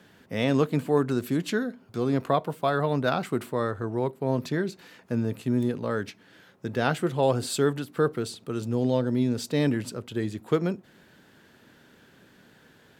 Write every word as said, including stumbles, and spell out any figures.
And looking forward to the future, building a proper fire hall in Dashwood for our heroic volunteers and the community at large. The Dashwood Hall has served its purpose, but is no longer meeting the standards of today's equipment.